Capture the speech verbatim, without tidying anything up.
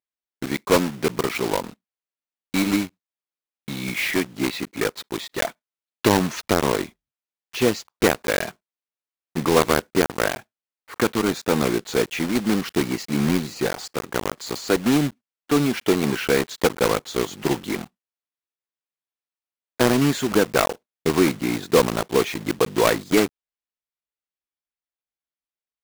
Виконт де Брожелон. Или еще десять лет спустя. Том второй. Часть пятая. Глава первая, в которой становится очевидным, что если нельзя сторговаться с одним, то ничто не мешает сторговаться с другим. Арамис угадал, выйдя из дома на площади Бадуайе,